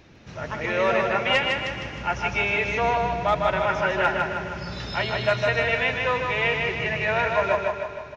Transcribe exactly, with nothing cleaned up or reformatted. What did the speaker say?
Acreedores también, así que eso va para más adelante. Hay un tercer elemento que tiene que ver con los